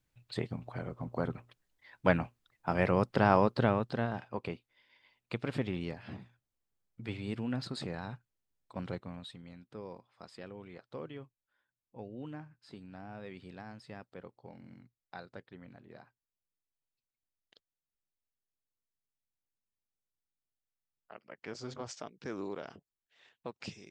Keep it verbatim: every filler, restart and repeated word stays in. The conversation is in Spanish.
Sí, concuerdo, concuerdo. Bueno, a ver, otra, otra, otra. Ok, ¿qué preferiría? ¿Vivir una sociedad con reconocimiento facial obligatorio o una sin nada de vigilancia, pero con alta criminalidad? La verdad que eso es bastante dura. Ok.